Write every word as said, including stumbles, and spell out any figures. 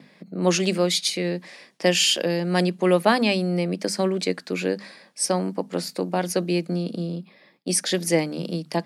możliwość też manipulowania innymi, to są ludzie, którzy są po prostu bardzo biedni i, i skrzywdzeni. I tak